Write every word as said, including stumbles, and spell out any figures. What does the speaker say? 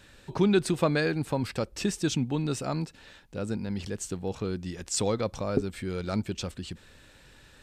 Kunde zu vermelden vom Statistischen Bundesamt. Da sind nämlich letzte Woche die Erzeugerpreise für landwirtschaftliche